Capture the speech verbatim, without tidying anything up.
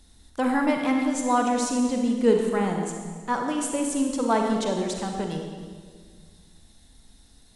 The hermit and his lodger seemed to be good friends. At least they seemed to like each other's company.